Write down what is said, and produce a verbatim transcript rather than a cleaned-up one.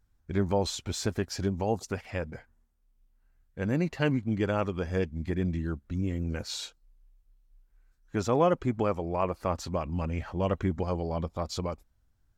It involves specifics. It involves the head. And anytime you can get out of the head and get into your beingness, because a lot of people have a lot of thoughts about money. A lot of people have a lot of thoughts about